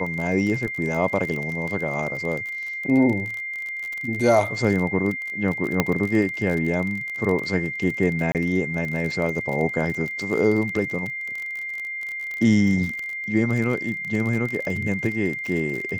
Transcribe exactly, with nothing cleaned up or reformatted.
nadie se cuidaba para que el mundo no se acabara, ¿sabes? Mm, ya. O sea, yo me acuerdo, yo, me acu- yo me acuerdo que, que habían, pro- o sea, que, que, que nadie, nadie, nadie usaba el tapabocas y todo, esto fue un pleito, ¿no? Y yo imagino, y yo imagino que hay gente que, que